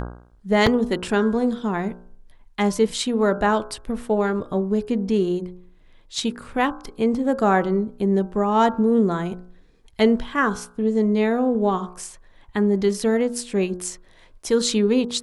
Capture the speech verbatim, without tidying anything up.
Then, with a trembling heart, as if she were about to perform a wicked deed, she crept into the garden in the broad moonlight and passed through the narrow walks and the deserted streets till she reached